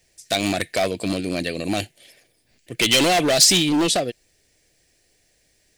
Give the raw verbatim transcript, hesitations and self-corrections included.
tan marcado como el de un hallazgo normal. Porque yo no hablo así, no sabes.